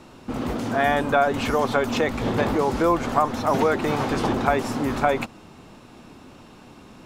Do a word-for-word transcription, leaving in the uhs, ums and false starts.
And uh, you should also check that your bilge pumps are working just in case you take